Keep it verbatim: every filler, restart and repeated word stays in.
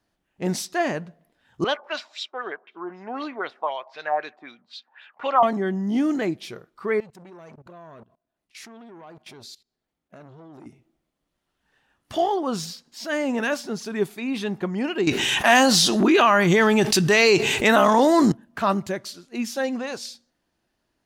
Instead, let the Spirit renew your thoughts and attitudes. Put on your new nature, created to be like God, truly righteous and holy. Paul was saying, in essence, to the Ephesian community, as we are hearing it today in our own context, he's saying this: